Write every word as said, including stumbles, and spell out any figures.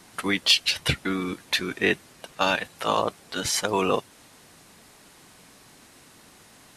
reached through to it, I thought, the soul of